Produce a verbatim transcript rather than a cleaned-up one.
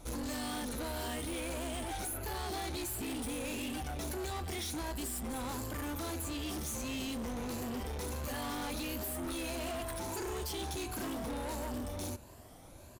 На дворе стало веселей, но пришла весна, проводив зиму. Тает снег, ручейки кругом,